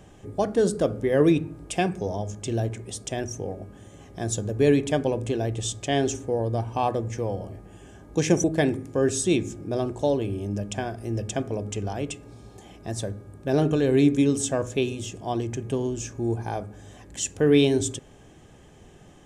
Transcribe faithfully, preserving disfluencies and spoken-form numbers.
What does the Berry Temple of Delight stand for? Answer. The Berry Temple of Delight stands for the heart of joy. Question. Who can perceive melancholy in the, in the Temple of Delight? Answer. Melancholy reveals her face only to those who have experienced